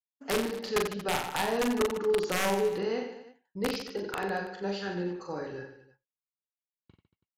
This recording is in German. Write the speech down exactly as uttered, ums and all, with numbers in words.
endete wie bei allen Nodosauridae nicht in einer knöchernen Keule.